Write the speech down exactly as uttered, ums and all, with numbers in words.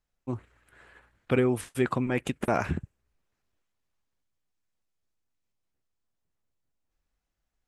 pra eu ver como é que tá.